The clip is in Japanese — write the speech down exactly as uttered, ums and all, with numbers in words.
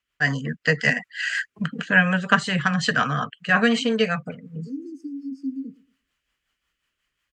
かに言ってて、それは難しい話だなと。逆に心理学に